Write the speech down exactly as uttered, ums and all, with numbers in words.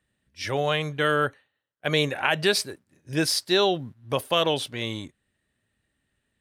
joined her. I mean, I just, this still befuddles me